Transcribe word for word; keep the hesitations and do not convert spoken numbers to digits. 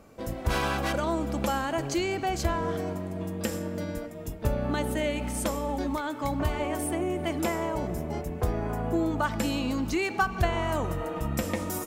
Pronto para te beijar, mas sei que sou uma colmeia sem ter mel, um barquinho de papel